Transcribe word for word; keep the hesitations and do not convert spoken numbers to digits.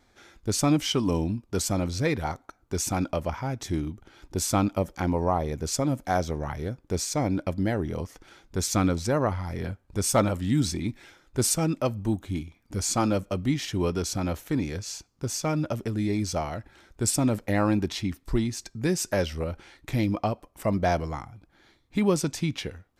the son of Shallum, the son of Zadok, the son of Ahitub, the son of Amariah, the son of Azariah, the son of Merioth, the son of Zerahiah, the son of Uzi, the son of Buki, the son of Abishua, the son of Phinehas, the son of Eleazar, the son of Aaron the chief priest. This Ezra came up from Babylon. He was a teacher,